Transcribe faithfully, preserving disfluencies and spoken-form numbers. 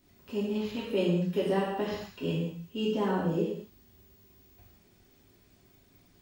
cyn i chi fynd gyda'r bechgyn i dalu.